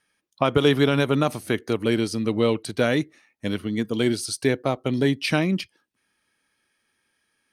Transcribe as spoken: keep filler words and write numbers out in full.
I believe we don't have enough effective leaders in the world today, and if we can get the leaders to step up and lead change,